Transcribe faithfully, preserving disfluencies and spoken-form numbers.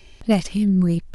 Let him weep.